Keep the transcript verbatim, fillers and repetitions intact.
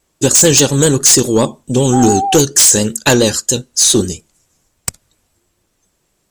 Vers Saint-Germain-l'Auxerrois, dont le tocsin alerte sonnait.